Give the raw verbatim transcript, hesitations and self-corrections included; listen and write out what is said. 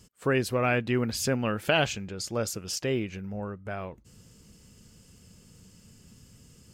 phrase what I do in a similar fashion, just less of a stage and more about